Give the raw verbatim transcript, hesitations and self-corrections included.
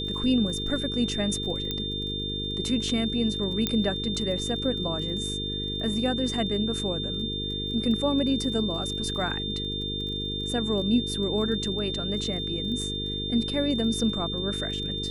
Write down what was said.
The Queen was perfectly transported. The two champions were reconducted to their separate lodges, as the others had been before them, in conformity to the laws prescribed. Several mutes were ordered to wait on the champions and carry them some proper refreshment.